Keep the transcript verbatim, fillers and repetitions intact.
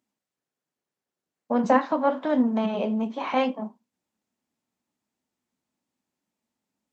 وأنتِ عارفة برضه إن إن في حاجة